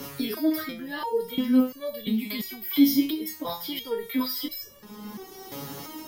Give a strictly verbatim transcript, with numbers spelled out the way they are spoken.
Il contribua au développement de l'éducation physique et sportive dans le cursus.